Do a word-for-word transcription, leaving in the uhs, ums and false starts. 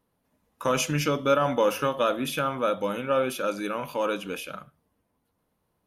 کاش میشد برم باشگاه قوی شم و با این روش از ایران خارج بشم